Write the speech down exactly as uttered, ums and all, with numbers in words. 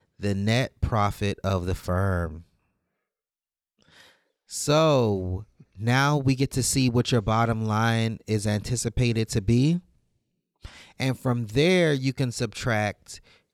the net profit of the firm. So now we get to see what your bottom line is anticipated to be. And from there, you can subtract